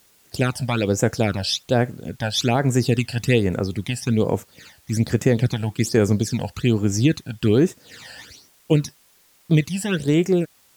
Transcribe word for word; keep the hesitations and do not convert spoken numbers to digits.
klar zum Ball, aber ist ja klar, da, da, da schlagen sich ja die Kriterien. Also du gehst ja nur auf diesen Kriterienkatalog, gehst du ja so ein bisschen auch priorisiert durch. Und mit dieser Regel